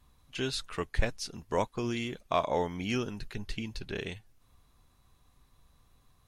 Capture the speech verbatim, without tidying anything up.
Sandwiches, croquettes and broccoli are our meal in the canteen today.